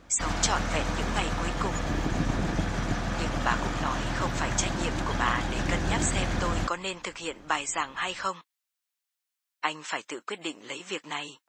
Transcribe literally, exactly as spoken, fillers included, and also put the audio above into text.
sống trọn vẹn những ngày cuối cùng. Nhưng bà cũng nói không phải trách nhiệm của bà để cân nhắc xem tôi có nên thực hiện bài giảng hay không. Anh phải tự quyết định lấy việc này.